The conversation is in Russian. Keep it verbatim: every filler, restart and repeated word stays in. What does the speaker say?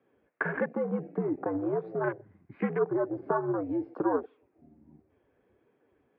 Как это не ты? Конечно. Еще тут рядом со мной есть Рош.